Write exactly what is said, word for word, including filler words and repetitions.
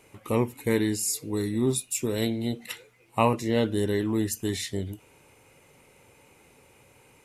Gulf carriers were used to hang out near the railway station.